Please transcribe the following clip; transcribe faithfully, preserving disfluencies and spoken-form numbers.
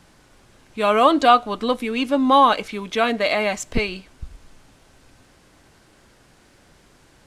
Your own dog would love you even more if you joined the A S P.